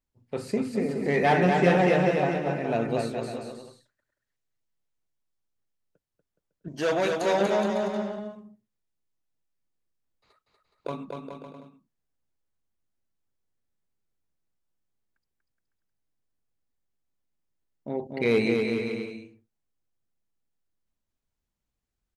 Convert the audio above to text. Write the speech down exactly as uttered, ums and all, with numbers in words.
Pues sí, sí, eh, anda en tierra y anda en la- en las dos. Yo voy con, con- con- con- Ok. Ok.